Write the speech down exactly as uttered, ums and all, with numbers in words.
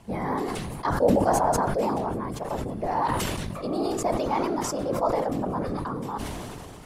Ya, aku buka salah satu yang warna coklat muda. Ini settingannya masih default ya teman-teman, aman.